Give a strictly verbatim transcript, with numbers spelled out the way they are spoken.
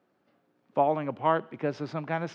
falling apart because of some kind of